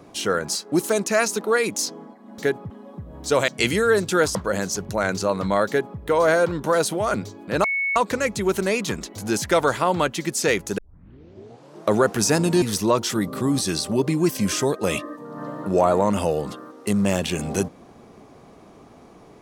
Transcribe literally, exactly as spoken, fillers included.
insurance with fantastic rates. Good. So hey, if you're interested in comprehensive plans on the market, go ahead and press one, and I'll connect you with an agent to discover how much you could save today. A representative's luxury cruises will be with you shortly. While on hold, imagine the